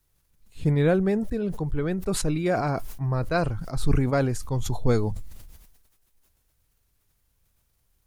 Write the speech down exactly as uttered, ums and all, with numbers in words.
Generalmente en el complemento salía a "matar" a sus rivales con su juego.